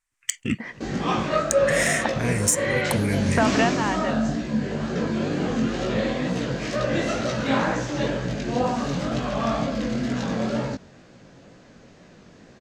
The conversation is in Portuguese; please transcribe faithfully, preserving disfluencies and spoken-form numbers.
Ah, essa é loucura mesmo. Sobra nada.